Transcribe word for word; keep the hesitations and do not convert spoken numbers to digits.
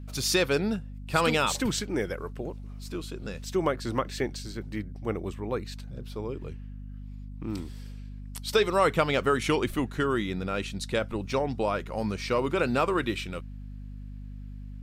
To seven, coming still, up. Still sitting there, that report. Still sitting there. Still makes as much sense as it did when it was released. Absolutely. Hmm. Stephen Rowe coming up very shortly. Phil Curry in the nation's capital. John Blake on the show. We've got another edition of